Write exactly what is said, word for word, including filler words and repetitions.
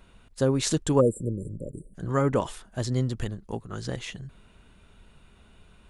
So we slipped away from the main body and rode off as an independent organisation.